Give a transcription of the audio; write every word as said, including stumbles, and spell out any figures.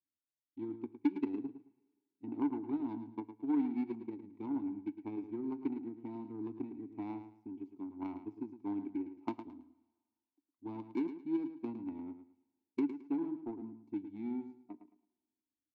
You're defeated and overwhelmed before you even get going because you're looking at your calendar, looking at your tasks, and just going, wow, this is going to be a tough one. Well, if you have been there, it's so important to use a